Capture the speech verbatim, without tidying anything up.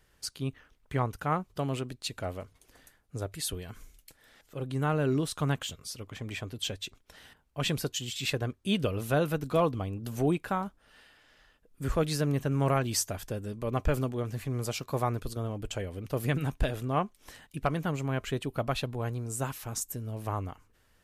Piątka, to może być ciekawe. Zapisuję. W oryginale Loose Connections, rok osiemdziesiąty trzeci. osiemset trzydzieści siedem Idol, Velvet Goldmine, dwójka. Wychodzi ze mnie ten moralista wtedy, bo na pewno byłem tym filmem zaszokowany pod względem obyczajowym. To wiem na pewno. I pamiętam, że moja przyjaciółka Basia była nim zafascynowana.